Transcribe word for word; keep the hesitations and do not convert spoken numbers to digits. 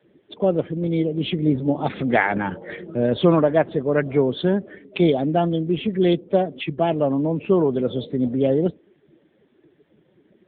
Squadra femminile di ciclismo afghana. Eh, sono ragazze coraggiose che andando in bicicletta ci parlano non solo della sostenibilità dello